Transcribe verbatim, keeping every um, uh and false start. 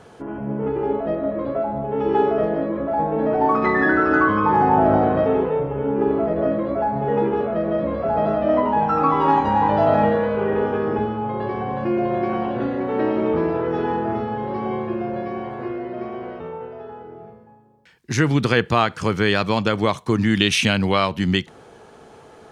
Je voudrais pas crever avant d'avoir connu les chiens noirs du Mexique.